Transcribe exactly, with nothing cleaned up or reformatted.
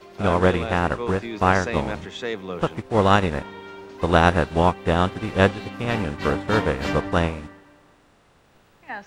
He already had a brisk fire going, but before lighting it, the lad had walked down to the edge of the canyon for a survey of the plain. Yes,